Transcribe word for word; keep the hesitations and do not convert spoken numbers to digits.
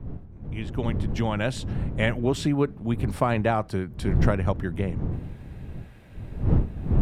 is going to join us, and we'll see what we can find out to, to try to help your game.